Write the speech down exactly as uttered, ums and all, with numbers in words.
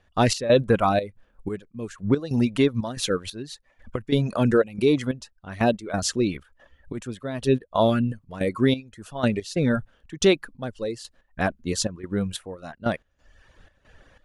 I said that I would most willingly give my services, but being under an engagement, I had to ask leave, which was granted on my agreeing to find a singer to take my place at the assembly rooms for that night.